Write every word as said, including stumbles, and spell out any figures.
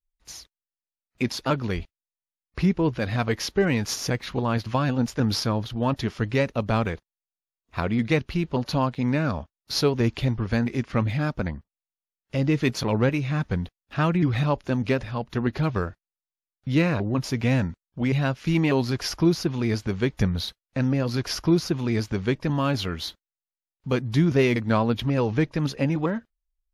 It's ugly. People that have experienced sexualized violence themselves want to forget about it. How do you get people talking now, so they can prevent it from happening? And if it's already happened, how do you help them get help to recover? Yeah, once again, we have females exclusively as the victims, and males exclusively as the victimizers. But do they acknowledge male victims anywhere?